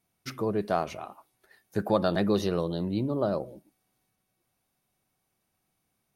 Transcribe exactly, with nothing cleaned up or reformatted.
korytarza, wykładanego zielonym linoleum.